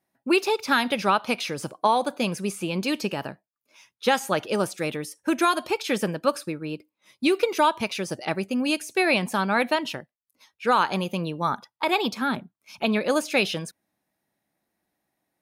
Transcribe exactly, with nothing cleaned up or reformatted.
We take time to draw pictures of all the things we see and do together. Just like illustrators who draw the pictures in the books we read, you can draw pictures of everything we experience on our adventure. Draw anything you want, at any time, and your illustrations